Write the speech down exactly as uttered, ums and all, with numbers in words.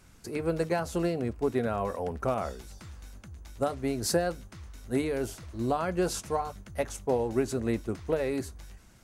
even the gasoline we put in our own cars. That being said, the year's largest truck expo recently took place